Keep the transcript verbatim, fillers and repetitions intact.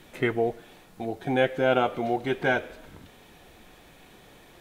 cable, and we'll connect that up and we'll get that